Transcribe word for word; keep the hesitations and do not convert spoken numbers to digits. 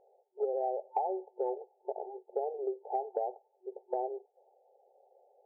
where I also from friendly contact with friends